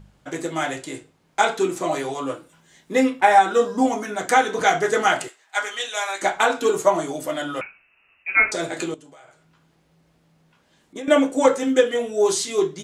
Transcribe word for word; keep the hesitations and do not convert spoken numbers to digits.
bete maleke altol fa yo wolon ning aya lo lungo min na kali buka bete make abe min la ka altol fa yo fa na lo sal hakilo tuba ni nam ko timbe min wosi o